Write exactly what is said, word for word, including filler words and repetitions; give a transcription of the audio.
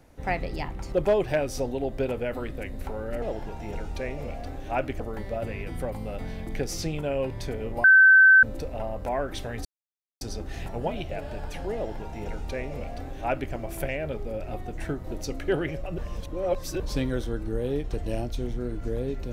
private yacht. The boat has a little bit of everything for with the entertainment. I become everybody from the casino to uh, bar experiences. And we have been thrilled with the entertainment. I've become a fan of the of the troupe that's appearing on the singers were great, the dancers were great.